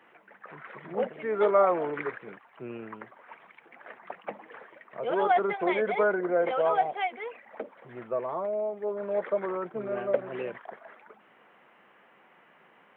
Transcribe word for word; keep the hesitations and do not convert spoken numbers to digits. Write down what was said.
பூச்சி இதெல்லாம் விழுந்துச்சு. அது ஒருத்தர் சொல்லிட்டு போயிருக்கிறாரு. இதெல்லாம் நூற்றம்பது வருஷம் மேல